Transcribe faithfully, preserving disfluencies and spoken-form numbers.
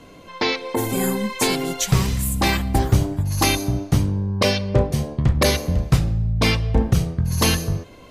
film t v tracks dot com